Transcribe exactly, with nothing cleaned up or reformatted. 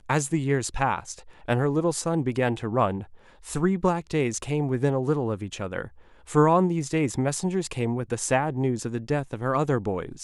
As the years passed, and her little son began to run, three black days came within a little of each other, for on these days messengers came with the sad news of the death of her other boys.